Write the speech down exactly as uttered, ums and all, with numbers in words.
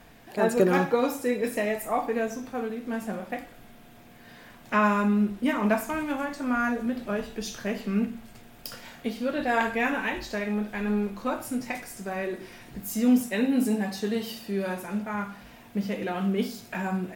Ganz also genau. Gerade Ghosting ist ja jetzt auch wieder super beliebt, man ist ja weg. Ähm, ja, und das wollen wir heute mal mit euch besprechen. Ich würde da gerne einsteigen mit einem kurzen Text, weil Beziehungsenden sind natürlich für Sandra, Michaela und mich ähm,